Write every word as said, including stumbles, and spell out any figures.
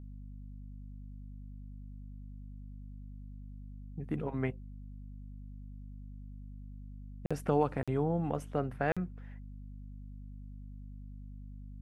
يا دين امي يا اسطى، هو كان يوم اصلا فاهم.